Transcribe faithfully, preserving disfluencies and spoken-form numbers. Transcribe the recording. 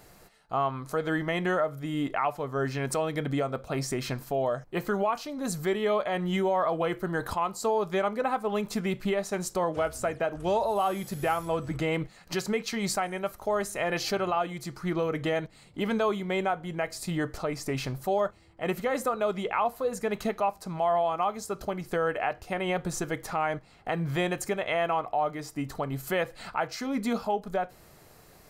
Um, for the remainder of the alpha version, it's only going to be on the PlayStation four. If you're watching this video and you are away from your console, then I'm going to have a link to the P S N Store website that will allow you to download the game. Just make sure you sign in, of course, and it should allow you to preload again, even though you may not be next to your PlayStation four. And if you guys don't know, the alpha is going to kick off tomorrow on August the twenty-third at ten A M Pacific time, and then it's going to end on August the twenty-fifth. I truly do hope that